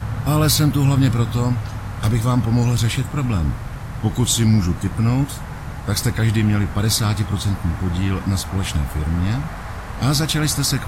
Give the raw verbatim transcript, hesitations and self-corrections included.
Ale jsem tu hlavně proto, abych vám pomohl řešit problém. Pokud si můžu tipnout, tak jste každý měli padesát procent podíl na společné firmě a začali jste se